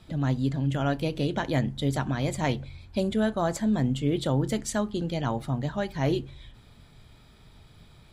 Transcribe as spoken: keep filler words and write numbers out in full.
同埋兒童在內嘅幾百人聚集埋一齊，慶祝一個親民主組織修建嘅樓房嘅開啟。